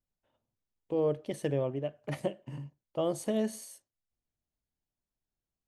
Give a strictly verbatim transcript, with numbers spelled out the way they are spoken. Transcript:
¿Por qué se me va a olvidar? Entonces,